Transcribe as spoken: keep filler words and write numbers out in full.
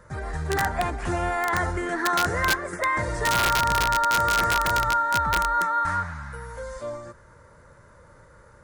lớp eclair tự hào lắm sẽ cho.